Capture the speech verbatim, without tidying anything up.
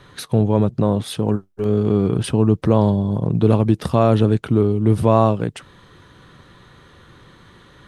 Ce qu'on voit maintenant sur le, sur le plan de l'arbitrage avec le, le V A R et tout.